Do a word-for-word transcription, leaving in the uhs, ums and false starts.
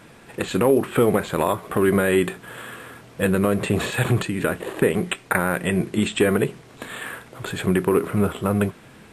It's an old film S L R, probably made in the nineteen seventies, I think, uh, in East Germany. Obviously somebody bought it from the London